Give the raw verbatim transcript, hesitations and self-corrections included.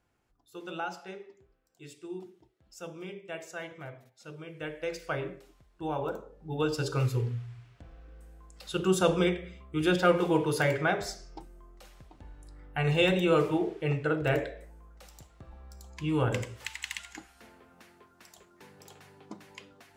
So the last step is to submit that sitemap, submit that text file to our Google Search Console. So to submit, you just have to go to sitemaps, and here you have to enter that U R L.